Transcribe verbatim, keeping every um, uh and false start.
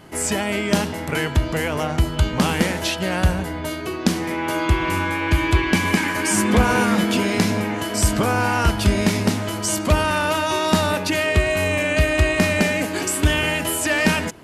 Ця як прибила маячня. Спокій, спокій, спокій.